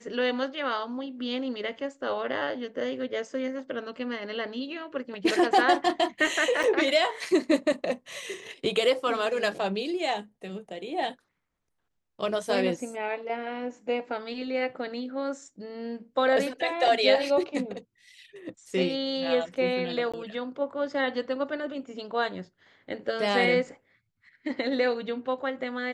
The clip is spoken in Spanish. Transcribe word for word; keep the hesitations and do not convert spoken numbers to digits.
lo hemos llevado muy bien y mira que hasta ahora, yo te digo, ya estoy esperando que me den el anillo porque me quiero casar. Mira. ¿Y querés formar una Sí. familia? ¿Te gustaría? ¿O no Bueno, si sabes? me hablas de familia con hijos, mm, por Es otra ahorita yo historia. digo que no. Sí, Sí, no, es sí, es que una le locura. huyo un poco, o sea, yo tengo apenas veinticinco años, Claro. entonces le huyo un poco al tema